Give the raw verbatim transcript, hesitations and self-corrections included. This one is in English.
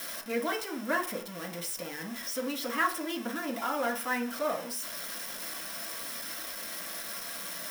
We are going to rough it, you understand, so we shall have to leave behind all our fine clothes.